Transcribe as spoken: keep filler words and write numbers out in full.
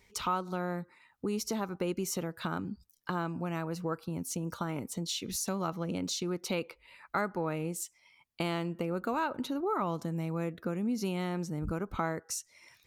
toddler. We used to have a babysitter come um, when I was working and seeing clients, and she was so lovely. And she would take our boys and they would go out into the world and they would go to museums and they would go to parks.